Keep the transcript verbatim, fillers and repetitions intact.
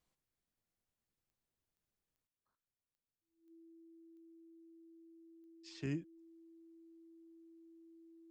Şey